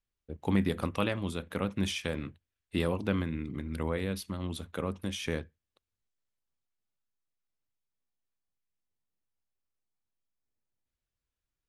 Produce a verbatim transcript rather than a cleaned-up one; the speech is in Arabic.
كوميديا. كان طالع مذكرات نشان، هي واخدة من من رواية اسمها مذكرات نشان.